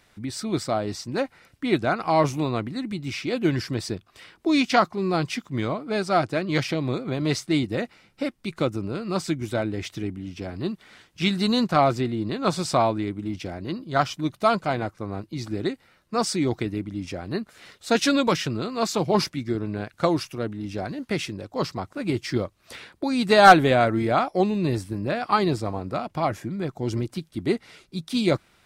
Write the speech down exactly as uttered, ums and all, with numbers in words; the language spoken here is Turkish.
bir sıvı sayesinde birden arzulanabilir bir dişiye dönüşmesi. Bu hiç aklından çıkmıyor ve zaten yaşamı ve mesleği de hep bir kadını nasıl güzelleştirebileceğinin, cildinin tazeliğini nasıl sağlayabileceğinin, yaşlılıktan kaynaklanan izleri nasıl yok edebileceğinin, saçını başını nasıl hoş bir görüne kavuşturabileceğinin peşinde koşmakla geçiyor. Bu ideal veya rüya onun nezdinde aynı zamanda parfüm ve kozmetik gibi iki yakın